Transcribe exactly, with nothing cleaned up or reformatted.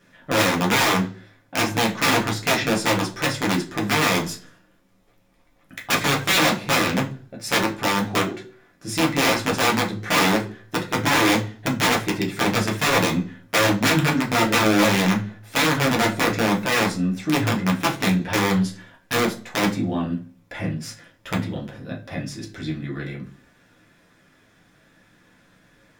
Alright, well then, as the Crown Prince Keisha Service press release provides, after a four-month hearing at Southwark Crown Court, the C P S was able to prove that Eburi had benefited from his offending by one hundred one million five hundred forty-one thousand three hundred fifteen pounds and twenty-one pence. twenty-one pence is presumably iridium.